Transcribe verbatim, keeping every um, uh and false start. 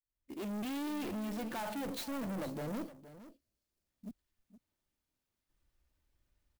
Indie music काफी अच्छा होने लग गया नहीं?